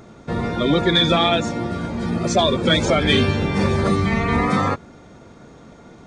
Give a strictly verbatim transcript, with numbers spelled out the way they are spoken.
The look in his eyes, that's all the thanks I need.